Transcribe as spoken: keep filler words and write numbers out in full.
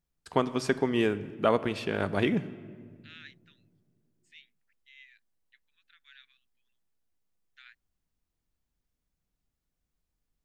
Quando você comia, dava pra encher a barriga? Ah, então, sim, porque eu, como eu trabalhava no turno da